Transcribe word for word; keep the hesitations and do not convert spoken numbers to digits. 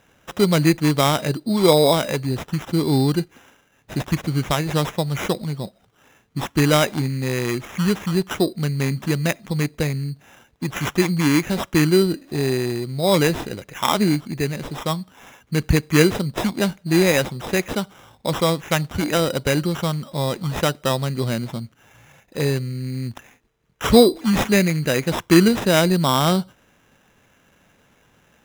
Det mig lidt ved var, at udover at vi har skiftet otte, så skiftede vi faktisk også formation i går. Vi spiller en øh, fire fire to, men med en diamant på midtbanen. Et system, vi ikke har spillet øh, more or less, eller det har vi ikke i denne her sæson, med Pep Biel som tier, Leaer som sekser, og så flankeret af Baldursson og Isak Bergman Johannesson. Øhm, to islændinge, der ikke har spillet særlig meget,